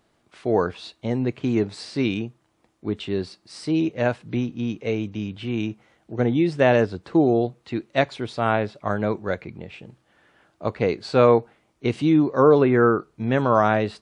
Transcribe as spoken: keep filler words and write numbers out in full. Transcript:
force in the key of C, which is C, F, B, E, A, D, G. We're going to use that as a tool to exercise our note recognition. Okay, so if you earlier memorized